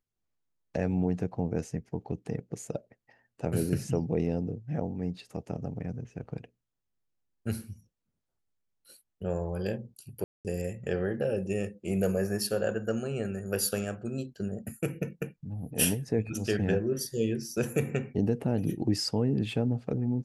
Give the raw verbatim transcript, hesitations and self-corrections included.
É muita conversa em pouco tempo, sabe? Talvez eu estou boiando realmente total na manhã desse agora. Olha, é, é verdade, é. Ainda mais nesse horário da manhã, né? Vai sonhar bonito, né? Não, eu nem sei o que eu Vamos vou ter sonhar. belos sonhos. E detalhe, os sonhos já não fazem muito